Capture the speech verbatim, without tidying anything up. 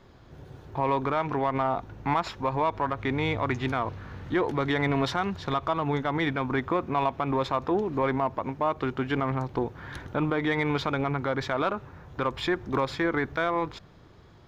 hologram berwarna emas bahwa produk ini original. Yuk, bagi yang ingin memesan, silakan hubungi kami di nomor berikut nol delapan dua satu dua lima empat empat tujuh tujuh enam satu. Dan bagi yang ingin memesan dengan harga reseller, dropship, grosir, retail,